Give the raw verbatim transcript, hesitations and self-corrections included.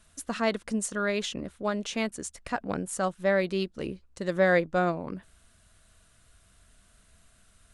It's the height of consideration if one chances to cut oneself very deeply, to the very bone.